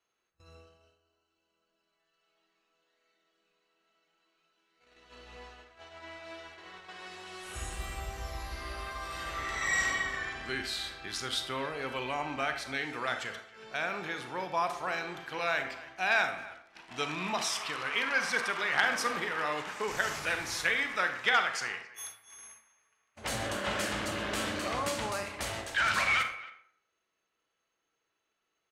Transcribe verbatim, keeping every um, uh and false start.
This is the story of a Lombax named Ratchet and his robot friend Clank, and the muscular, irresistibly handsome hero who helped them save the galaxy.